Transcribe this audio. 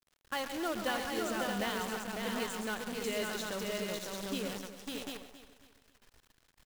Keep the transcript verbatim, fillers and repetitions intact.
I have no doubt he is out now, and he is not dead to show him here.